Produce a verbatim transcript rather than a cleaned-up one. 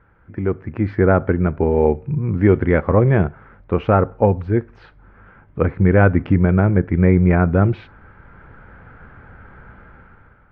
τηλεοπτική σειρά πριν από δύο τρία χρόνια, το Sharp Objects, το αιχμηρά αντικείμενα με την Amy Adams.